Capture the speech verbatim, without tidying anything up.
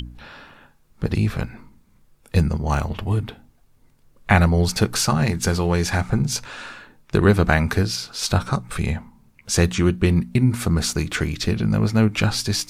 But even in the wild wood, animals took sides, as always happens. The riverbankers stuck up for you, said you had been infamously treated and there was no justice